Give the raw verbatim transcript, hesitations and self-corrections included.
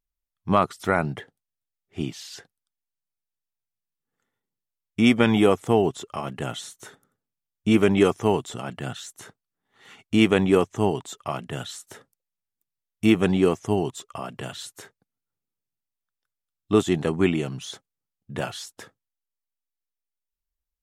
Markstrand, hiss. Even your thoughts are dust. Even your thoughts are dust. Even your thoughts are dust. Even your thoughts are dust. Lucinda Williams, Dust.